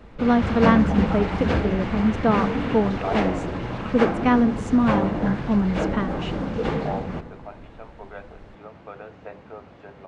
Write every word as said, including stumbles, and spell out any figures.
The light of a lantern played fitfully upon his dark, gaunt face, with its gallant smile and ominous patch.